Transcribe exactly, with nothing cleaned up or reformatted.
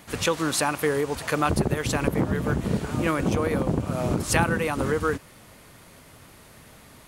The children of Santa Fe are able to come out to their Santa Fe River, you know, enjoy a uh, Saturday on the river.